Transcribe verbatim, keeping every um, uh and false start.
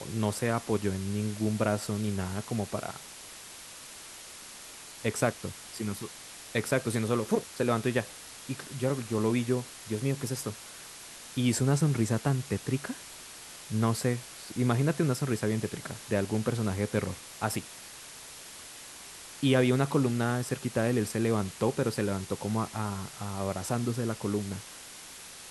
no se apoyó en ningún brazo ni nada como para... Exacto, sino, so- exacto, sino solo ¡fu! Se levantó y ya. Y yo, yo lo vi yo, Dios mío, ¿qué es esto? Y hizo una sonrisa tan tétrica, no sé, imagínate una sonrisa bien tétrica de algún personaje de terror, así. Y había una columna cerquita de él, él se levantó, pero se levantó como a, a- a abrazándose de la columna.